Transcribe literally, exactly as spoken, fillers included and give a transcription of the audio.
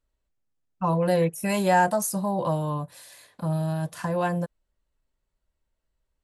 好嘞，可以啊，到时候呃呃，台湾的。